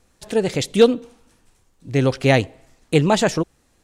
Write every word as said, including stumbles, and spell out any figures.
de gestión de los que hay, el más absoluto.